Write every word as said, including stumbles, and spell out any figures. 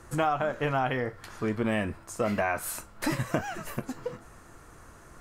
Not, not here. Sleeping in. Sundas.